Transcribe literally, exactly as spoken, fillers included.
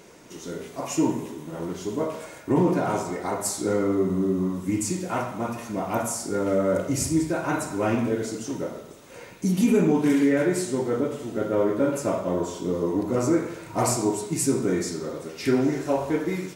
זה אבסורד, უმრავლესობა, რომელთა აზრი არც ვიცით, მათი ხმა არც ისმის და არც გვაინტერესებს ზოგადად. იგივე მოდელი არის ზოგადად თუ გადავიდეთ საფაროს რუგაზე, არსებობს ისევ და ისევ რაღაცა ჩვენი ხალხები